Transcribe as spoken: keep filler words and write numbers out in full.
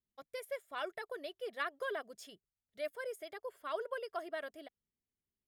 ମତେ ସେ ଫାଉଲ୍‌ଟାକୁ ନେଇକି ରାଗ ଲାଗୁଛି! ରେଫରୀ ସେଇଟାକୁ ଫାଉଲ୍ ବୋଲି କହିବାର ଥିଲା ।